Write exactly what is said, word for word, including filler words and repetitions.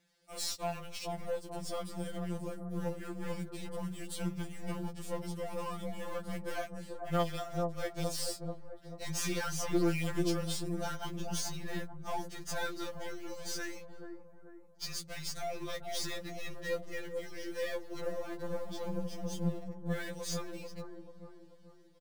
Astonished on multiple times later, you're like, bro, you're really deep on YouTube, then you know what the fuck is going on in New York like that. No, not no, like this. And see, I see what you're interested in, I do see that. Oftentimes I hear you say, just based on, like you said, the in-depth interviews you have with her, like, oh, so what you smoke, right, with some of these